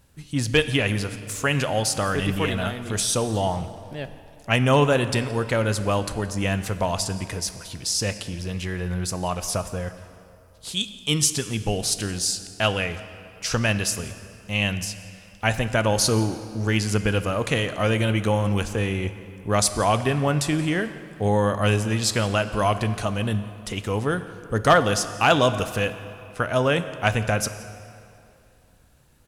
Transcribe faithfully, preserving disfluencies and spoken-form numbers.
He's been, yeah, he was a fringe all-star in Indiana for so long. Yeah. I know that it didn't work out as well towards the end for Boston because well, he was sick, he was injured, and there was a lot of stuff there. He instantly bolsters L A tremendously. And I think that also raises a bit of a, okay, are they going to be going with a Russ Brogdon one two here? Or are they just going to let Brogdon come in and take over? Regardless, I love the fit for L A. I think that's